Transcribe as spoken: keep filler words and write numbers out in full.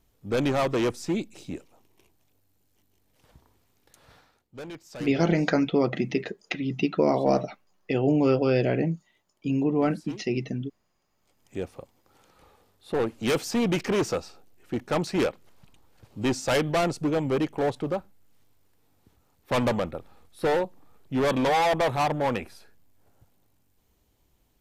Bigarren kantua kritik, kritikoagoa da, egungo egoeraren inguruan hitz egiten du. So F C decreases. If it comes here, these sidebands become very close to the fundamental. So your low order harmonics